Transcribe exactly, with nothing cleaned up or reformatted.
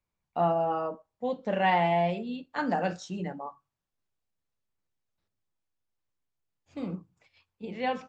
Eh, potrei andare al cinema. Hmm. In realtà